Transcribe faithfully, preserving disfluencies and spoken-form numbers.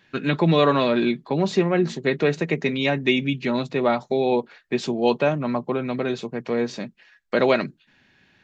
No Comodoro, no. El- ¿cómo se llama el sujeto este que tenía David Jones debajo de su bota? No me acuerdo el nombre del sujeto ese. Pero bueno.